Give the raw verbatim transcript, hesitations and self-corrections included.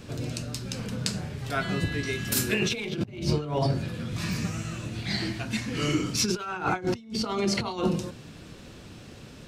Jocko's Big eighteen. Gonna change the pace a little. This is uh, our theme song. It's called